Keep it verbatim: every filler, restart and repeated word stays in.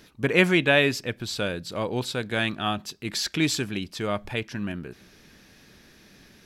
But every day's episodes are also going out exclusively to our Patreon members.